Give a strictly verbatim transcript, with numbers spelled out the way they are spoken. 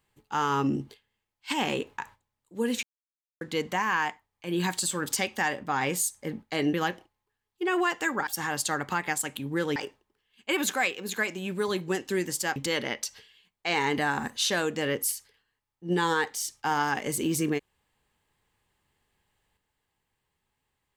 um, hey, what if you did that? And you have to sort of take that advice and, and be like, you know what? They're right. So how to start a podcast like you really, and it was great. It was great that you really went through the stuff, did it, and uh, showed that it's not uh, as easy.